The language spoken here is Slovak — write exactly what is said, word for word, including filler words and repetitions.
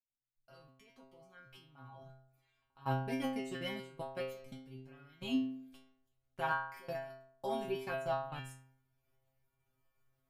tieto poznámky mal. A Peťo, keďže vieme, že bol perfektne pripravený, tak on vychádzal